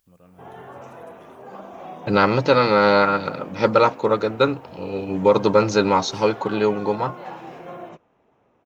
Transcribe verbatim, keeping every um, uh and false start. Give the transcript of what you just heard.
انا عامه انا بحب العب كوره جدا، وبرضه بنزل مع صحابي كل يوم جمعه.